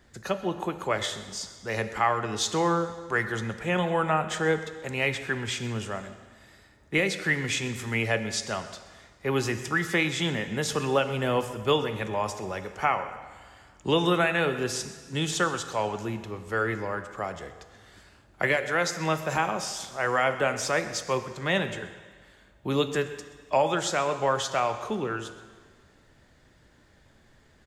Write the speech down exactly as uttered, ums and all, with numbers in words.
A couple of quick questions. They had power to the store, breakers in the panel were not tripped, and the ice cream machine was running. The ice cream machine for me had me stumped. It was a three-phase unit, and this would have let me know if the building had lost a leg of power. Little did I know this new service call would lead to a very large project. I got dressed and left the house. I arrived on site and spoke with the manager. We looked at all their salad bar style coolers